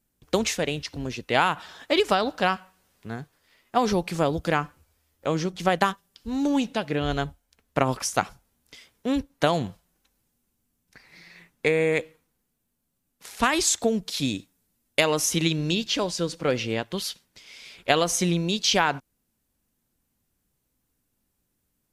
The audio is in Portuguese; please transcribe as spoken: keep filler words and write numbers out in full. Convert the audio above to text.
tão diferente como o G T A, ele vai lucrar, né? É um jogo que vai lucrar. É um jogo que vai dar muita grana pra Rockstar. Então, é, faz com que ela se limite aos seus projetos, ela se limite a